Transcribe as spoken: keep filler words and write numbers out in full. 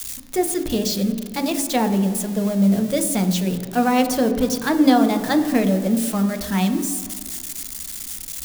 Dissipation and extravagance of the women of this century arrived to a pitch unknown and unheard of in former times.